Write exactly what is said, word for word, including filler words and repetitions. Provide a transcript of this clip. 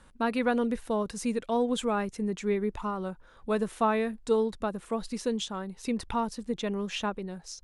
Maggie ran on before to see that all was right in the dreary parlour, where the fire, dulled by the frosty sunshine, seemed part of the general shabbiness.